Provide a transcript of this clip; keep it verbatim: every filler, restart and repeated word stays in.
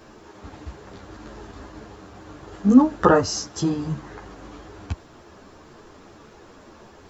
Ну, прости.